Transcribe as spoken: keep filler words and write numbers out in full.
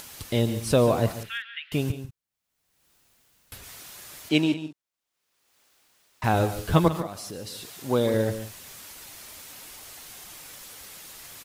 And so I started thinking any have come across this where